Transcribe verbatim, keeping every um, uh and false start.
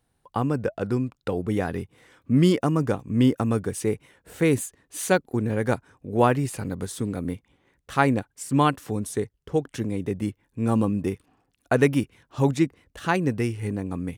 ꯑꯃꯗ ꯑꯗꯨꯝ ꯇꯧꯕ ꯌꯥꯔꯦ ꯃꯤ ꯑꯃꯒ ꯃꯤ ꯑꯃꯒꯁꯦ ꯐꯦꯁ ꯁꯛ ꯎꯟꯅꯔꯒ ꯋꯥꯔꯤ ꯁꯥꯟꯅꯕꯁꯨ ꯉꯝꯃꯦ ꯊꯥꯏꯅ ꯁ꯭ꯃꯥꯔꯠ ꯐꯣꯟꯁꯦ ꯊꯣꯛꯇ꯭ꯔꯤꯉꯩꯗꯗꯤ ꯉꯝꯃꯝꯗꯦ ꯑꯗꯒꯤ ꯍꯧꯖꯤꯛ ꯊꯥꯏꯅꯗꯩ ꯍꯦꯟꯅ ꯉꯝꯃꯦ꯫